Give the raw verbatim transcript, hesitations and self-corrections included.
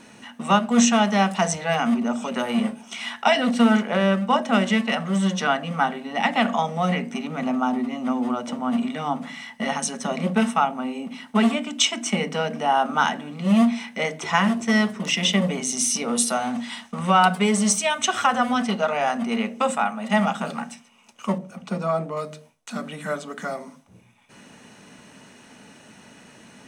و گشاده پذیرایم بوده خداییه. آی دکتر با توجه که امروز جانی معلولیل اگر آمار دیریم ال معلولیل نوولاتمان ایلام حضرت عالی بفرمایید و یک چه تعداد معلولین تحت پوشش بهزیستی استادن و بهزیستی هم چه خدماتی دارن دیرک بفرمایید همه خدمت. خب ابتداً باید تبریک عرض بکنم